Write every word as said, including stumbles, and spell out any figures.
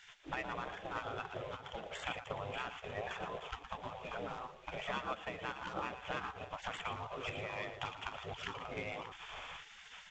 بينما نحن نمسك والناس اللي نحن نخطبهم لأنه رجال وسيدات أعمال ذهب وتشعر كل تحت